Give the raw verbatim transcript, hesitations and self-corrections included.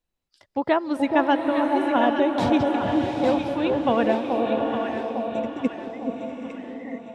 Porque a música estava tão animada que eu fui embora.